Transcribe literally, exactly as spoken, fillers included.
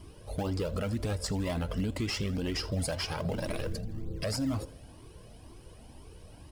holdja gravitációjának lökéséből és húzásából ered. Ezen a